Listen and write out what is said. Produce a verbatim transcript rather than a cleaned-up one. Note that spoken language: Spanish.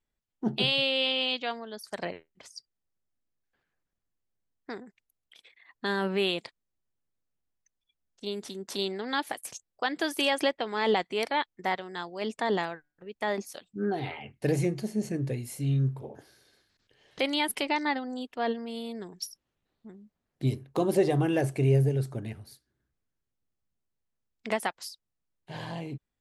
Eh, yo amo los Ferreros. Hmm. A ver, chin, chin, chin, una fácil. ¿Cuántos días le toma a la Tierra dar una vuelta a la órbita del Sol? Nah, trescientos sesenta y cinco. Tenías que ganar un hito al menos. Mm, Bien, ¿cómo se llaman las crías de los conejos? Gazapos. Ay,